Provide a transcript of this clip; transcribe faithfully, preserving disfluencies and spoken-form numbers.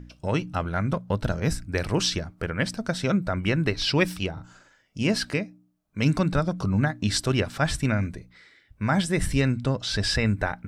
Hoy hablando otra vez de Rusia, pero en esta ocasión también de Suecia. Y es que me he encontrado con una historia fascinante. Más de ciento sesenta